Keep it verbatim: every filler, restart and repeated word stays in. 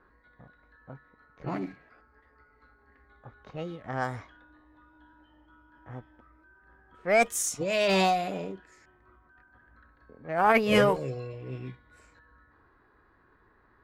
Okay. Okay, uh... Uh... Fritz? Fritz! Where are you? Fritz.